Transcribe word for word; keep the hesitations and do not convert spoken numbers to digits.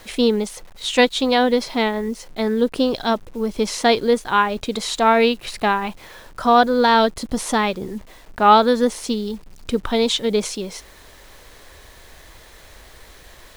Themis, stretching out his hands and looking up with his sightless eye to the starry sky, called aloud to Poseidon, god of the sea, to punish Odysseus.